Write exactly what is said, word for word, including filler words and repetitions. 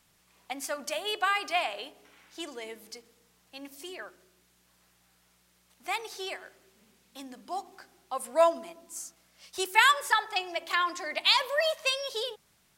And so day by day, he lived in fear. Then here, in the book of Romans, he found something that countered everything he